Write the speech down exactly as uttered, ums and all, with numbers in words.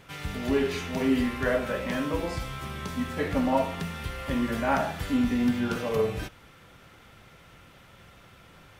which way you grab the handles, you pick them up and you're not in danger of